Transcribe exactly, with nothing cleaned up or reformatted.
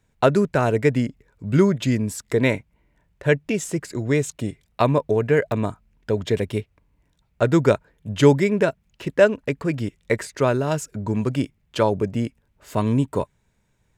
ꯑꯗꯨ ꯇꯥꯔꯒꯗꯤ blue ꯖꯤꯟꯁꯀꯅꯦ thirty six ꯋꯦꯁꯀꯤ ꯑꯃ ꯑꯣꯔꯗꯔ ꯑꯃ ꯇꯧꯖꯔꯒꯦ ꯑꯗꯨꯒ ꯖꯣꯒꯤꯡꯗ ꯈꯤꯇꯪ ꯑꯩꯈꯣꯏꯒꯤ ꯑꯦꯛꯁꯇ꯭ꯔꯥ ꯂꯥꯔꯖꯒꯨꯝꯕꯒꯤ ꯆꯥꯎꯕꯗꯤ ꯐꯪꯅꯤꯀꯣ꯫